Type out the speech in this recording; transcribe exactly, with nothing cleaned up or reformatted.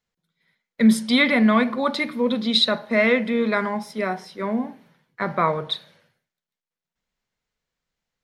Im Stil der Neugotik wurde die Chapelle de l'Annonciation erbaut.